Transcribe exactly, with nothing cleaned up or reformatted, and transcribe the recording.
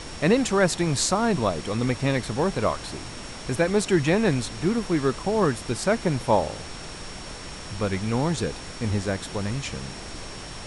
An interesting sidelight on the mechanics of orthodoxy is that Mister Jennens dutifully records the second fall, but ignores it in his explanation.